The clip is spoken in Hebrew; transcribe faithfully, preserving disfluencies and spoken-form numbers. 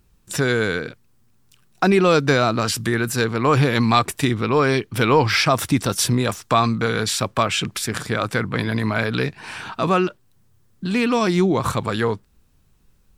ואני לא יודע להסביר את זה, ולא העמקתי, ולא, ולא הושבתי את עצמי אף פעם בספה של פסיכיאטר בעניינים האלה, אבל לי לא היו החוויות